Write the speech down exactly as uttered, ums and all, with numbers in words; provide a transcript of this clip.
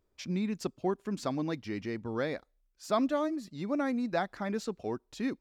needed support from someone like J J Barea. Sometimes you and I need that kind of support too.